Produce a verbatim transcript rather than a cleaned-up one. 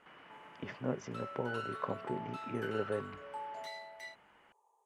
If not, Singapore will be completely irrelevant.